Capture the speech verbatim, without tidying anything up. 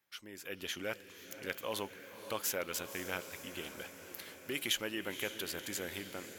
Méz Egyesület, illetve azok tagszervezetei vehetnek igénybe. Békés megyében kétezer-tizenhétben